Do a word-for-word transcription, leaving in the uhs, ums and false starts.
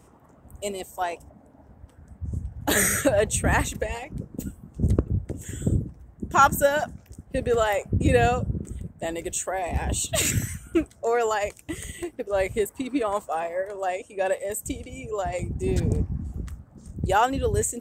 And if like a trash bag pops up, he'll be like, you know, that nigga trash. Or like, he'll be like, his pee pee on fire, like he got an S T D. Like, dude, y'all need to listen